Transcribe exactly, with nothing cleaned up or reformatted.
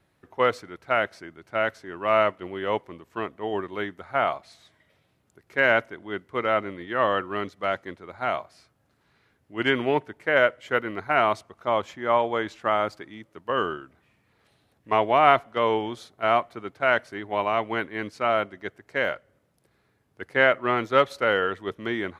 requested a taxi. The taxi arrived, and we opened the front door to leave the house. The cat that we had put out in the yard runs back into the house. We didn't want the cat shut in the house because she always tries to eat the bird. My wife goes out to the taxi while I went inside to get the cat. The cat runs upstairs with me and